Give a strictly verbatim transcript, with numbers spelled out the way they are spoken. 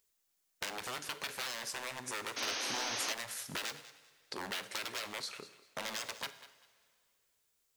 يعني تيجي تفكر فيها مثلا واحد زي ده تلاتين سنة في بلد وبعد كده رجع مصر، أنا ما أعتقد